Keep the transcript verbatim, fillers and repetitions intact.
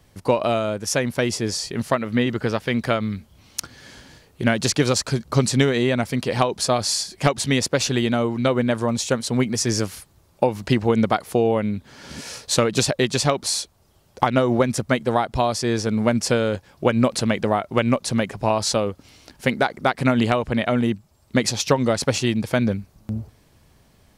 We've got uh, the same faces in front of me because I think um, you know, it just gives us co continuity, and I think it helps us, helps me especially, you know, knowing everyone's strengths and weaknesses of of people in the back four, and so it just it just helps. I know when to make the right passes and when to when not to make the right when not to make a pass. So I think that that can only help, and it only makes us stronger, especially in defending.